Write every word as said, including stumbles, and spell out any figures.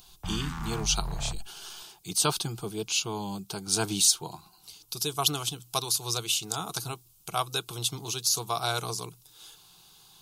i nie ruszało się. I co w tym powietrzu tak zawisło? Tutaj ważne właśnie padło słowo zawiesina, a tak naprawdę powinniśmy użyć słowa aerozol.